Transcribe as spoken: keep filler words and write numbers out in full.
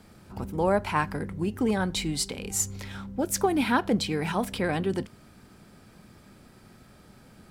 With Laura Packard, weekly on Tuesdays. What's going to happen to your healthcare under the